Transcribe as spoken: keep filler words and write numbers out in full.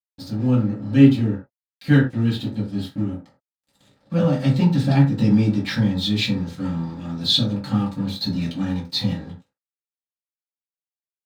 It's the one major characteristic of this group. Well, I think the fact that they made the transition from uh, the Southern Conference to the Atlantic ten